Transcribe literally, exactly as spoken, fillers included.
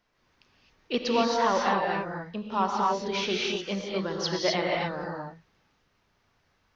It was, however, impossible to shake his influence with the Emperor.